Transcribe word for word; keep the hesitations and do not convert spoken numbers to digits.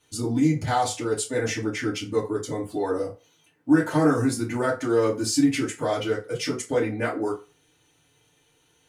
is the lead pastor at Spanish River Church in Boca Raton, Florida. Rick Hunter, who's the director of the City Church Project, a church planting network